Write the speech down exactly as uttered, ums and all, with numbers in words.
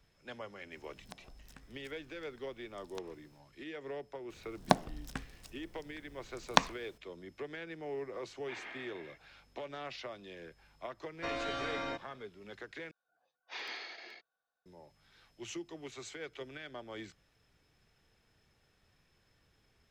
Nemojmo je ni voditi. Mi već devet godina govorimo i Evropa u Srbiji, i pomirimo se sa svetom, i promenimo svoj stil, ponašanje. Ako neće Dreg Muhamedu, neka krenemo. U sukobu sa svetom nemamo iz...